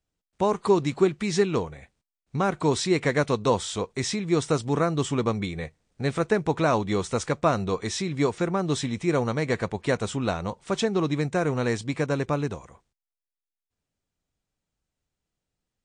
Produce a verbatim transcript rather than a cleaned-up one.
Porco di quel pisellone. Marco si è cagato addosso e Silvio sta sburrando sulle bambine. Nel frattempo Claudio sta scappando e Silvio, fermandosi, gli tira una mega capocchiata sull'ano, facendolo diventare una lesbica dalle palle d'oro.